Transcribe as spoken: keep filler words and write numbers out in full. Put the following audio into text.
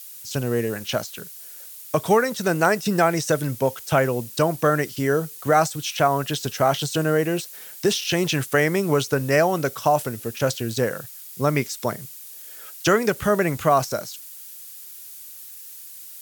incinerator in Chester. According to the nineteen ninety-seven book titled Don't Burn It Here, Grassroots Challenges to Trash Incinerators, this change in framing was the nail in the coffin for Chester's heir. Let me explain. During the permitting process,